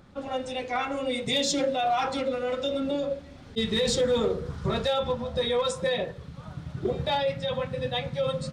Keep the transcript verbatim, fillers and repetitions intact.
ಕಾನೂನು ಈ ದೇಶದ ರಾಜ್ಯಗಳ ನಡುത്തുന്നുണ്ട്. ಈ ದೇಶದ ಪ್ರಜಾಪ್ರಭುತ್ವ ವ್ಯವಸ್ಥೆ ಉಂಟಾಯಿച്ച ಬಂದಿದೆ ನಂಗೆ